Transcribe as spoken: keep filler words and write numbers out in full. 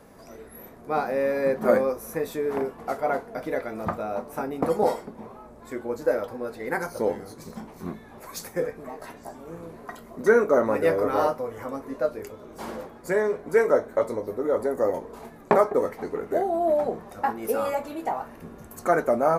まあえーとはい、先週あから明らかになったさんにんとも中高時代は友達がいなかったという。そうですね。うん、そして前回まではマニアックなアートにハマっていたということですけど、前, 前回集まった時は前回はナットが来てくれて、おーおーおー、あ、映画だけ見たわ。疲れたな